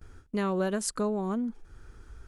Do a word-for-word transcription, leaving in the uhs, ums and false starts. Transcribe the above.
Now let us go on.